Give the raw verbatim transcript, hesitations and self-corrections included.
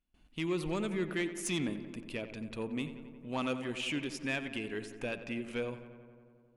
"He was one of your great seamen," the captain told me, "one of your shrewdest navigators, that d'Urville."